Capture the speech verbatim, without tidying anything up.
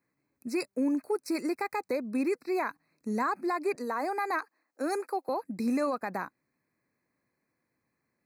ᱡᱮ ᱩᱱᱠᱩ ᱪᱮᱫ ᱞᱮᱠᱟ ᱠᱟᱛᱮ ᱵᱤᱨᱤᱫ ᱨᱮᱭᱟᱜ ᱞᱟᱵᱷ ᱞᱟᱹᱜᱤᱫ ᱞᱟᱭᱚᱝ ᱟᱱᱟᱜ ᱟᱹᱱ ᱠᱚᱠᱚ ᱰᱷᱤᱞᱟᱹᱣ ᱟᱠᱟᱫᱟ ᱾